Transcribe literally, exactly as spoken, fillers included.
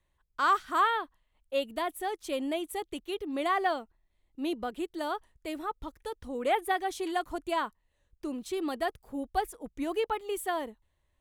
आहा! एकदाचं चेन्नईचं तिकीट मिळालं. मी बघितलं तेव्हा फक्त थोड्याच जागा शिल्लक होत्या. तुमची मदत खूपच उपयोगी पडली, सर.